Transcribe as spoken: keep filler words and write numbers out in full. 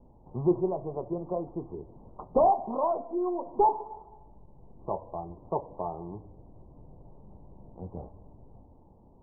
Wychyla się z okienka i krzyczy. Kto prosił? Stop! Stop pan, stop pan. Tak.